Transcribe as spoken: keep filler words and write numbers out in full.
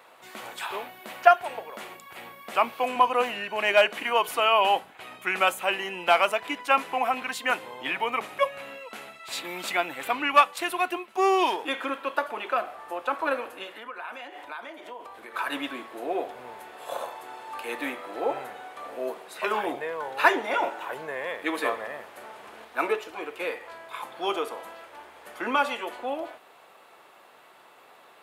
아직도 짬뽕 먹으러. 짬뽕 먹으러 일본에 갈 필요 없어요. 불맛 살린 나가사키 짬뽕 한 그릇이면 일본으로 뿅! 싱싱한 해산물과 채소가 듬뿍. 이 그릇 또 딱 보니까 뭐 짬뽕이라고 일본 라멘? 라멘이죠. 여기 가리비도 있고 음. 게도 있고 음. 오, 새우 아, 다 있네요. 다 있네요. 다 있네. 여기 보세요. 라멘. 양배추도 이렇게 다 구워져서 불맛이 좋고